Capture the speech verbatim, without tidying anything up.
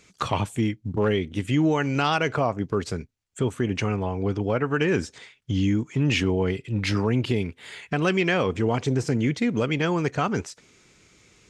coffee break. If you are not a coffee person, feel free to join along with whatever it is you enjoy drinking. And let me know if you're watching this on YouTube. Let me know in the comments.